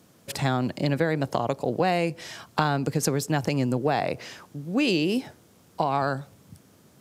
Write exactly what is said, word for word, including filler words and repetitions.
town in a very methodical way um, because there was nothing in the way. We are